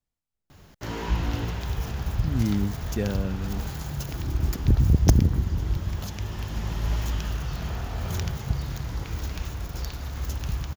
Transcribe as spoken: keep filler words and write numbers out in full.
Gì trời.